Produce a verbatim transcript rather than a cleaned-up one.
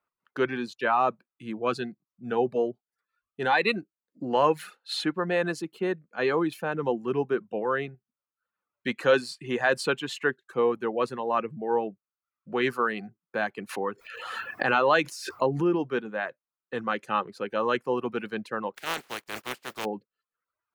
good at his job. He wasn't noble. You know, I didn't love Superman as a kid. I always found him a little bit boring because he had such a strict code. There wasn't a lot of moral wavering back and forth. And I liked a little bit of that in my comics. Like, I liked a little bit of internal conflict, and Booster Gold